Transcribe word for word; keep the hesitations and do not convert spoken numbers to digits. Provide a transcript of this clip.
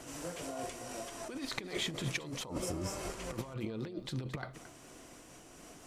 With its connection to John Thompson's, providing a link to the Black